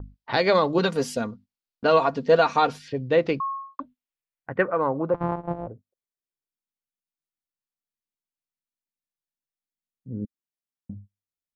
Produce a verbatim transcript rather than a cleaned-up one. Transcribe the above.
حاجة موجودة في السماء، لو حطيت لها حرف في بداية الج- هتبقى موجودة في الأرض.